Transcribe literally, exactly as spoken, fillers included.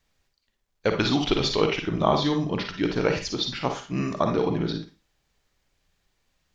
Er besuchte das Deutsche Gymnasium und studierte Rechtswissenschaften an der Universität.